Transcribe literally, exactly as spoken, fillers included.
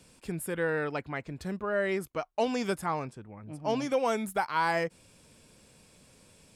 consider like my contemporaries, but only the talented ones. Mm-hmm. Only the ones that I